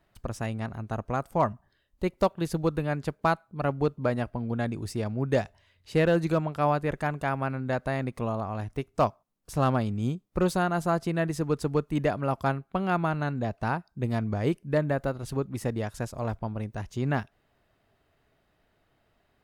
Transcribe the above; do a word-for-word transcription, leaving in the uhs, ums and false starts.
persaingan antar platform. TikTok disebut dengan cepat merebut banyak pengguna di usia muda. Sheryl juga mengkhawatirkan keamanan data yang dikelola oleh TikTok. Selama ini, perusahaan asal Cina disebut-sebut tidak melakukan pengamanan data dengan baik dan data tersebut bisa diakses oleh pemerintah Cina.